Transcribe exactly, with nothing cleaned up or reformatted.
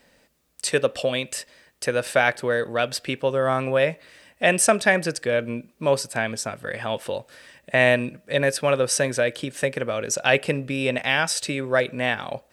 to the point, to the fact where it rubs people the wrong way. And sometimes it's good, and most of the time it's not very helpful. And and it's one of those things I keep thinking about is I can be an ass to you right now,